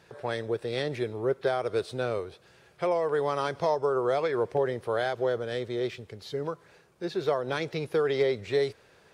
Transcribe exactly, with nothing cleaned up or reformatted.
Plane with the engine ripped out of its nose. Hello everyone, I'm Paul Bertorelli reporting for AvWeb and Aviation Consumer. This is our nineteen thirty-eight J